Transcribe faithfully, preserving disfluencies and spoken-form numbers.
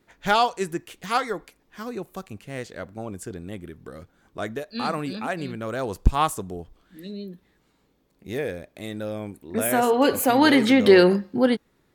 How is the how your how your fucking Cash App going into the negative, bro? Like that, mm, I don't. Even, mm, I didn't mm. even know that was possible. Mm. Yeah, and um. Last, so what? So what did you ago, do? What did?